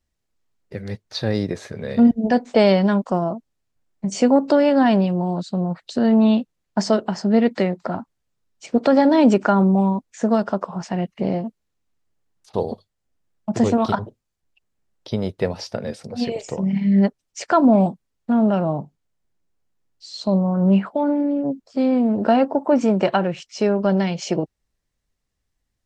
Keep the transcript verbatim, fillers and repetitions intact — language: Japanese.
え、めっちゃいいですよね。うん、だって、なんか、仕事以外にも、その普通に遊、遊べるというか、仕事じゃない時間もすごい確保されて、そう。すご私も、あ、い気に、気に入ってましたね、そのいいです仕事は。ね。しかも、なんだろう。その日本人、外国人である必要がない仕事。